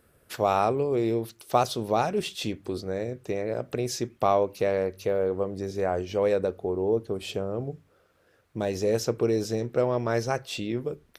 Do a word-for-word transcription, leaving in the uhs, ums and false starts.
Falo, eu faço vários tipos, né? Tem a principal, que é, que é, vamos dizer, a joia da coroa, que eu chamo. Mas essa, por exemplo, é uma mais ativa.